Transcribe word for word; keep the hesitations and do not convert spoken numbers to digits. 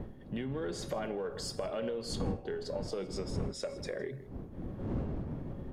Numerous fine works by unknown sculptors also exist in the cemetery.